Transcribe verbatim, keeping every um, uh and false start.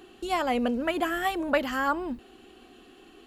เหี้ยอะไรมันไม่ได้มึงไปทำ